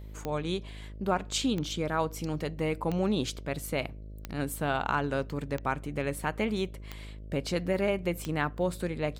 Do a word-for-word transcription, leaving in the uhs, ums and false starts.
folii, doar cinci erau ținute de comuniști per se, însă alături de partidele satelit, P C D R deținea posturile